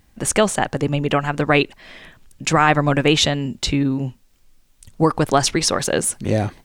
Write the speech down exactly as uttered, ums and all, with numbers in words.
the skill set, but they maybe don't have the right drive or motivation to work with less resources. Yeah.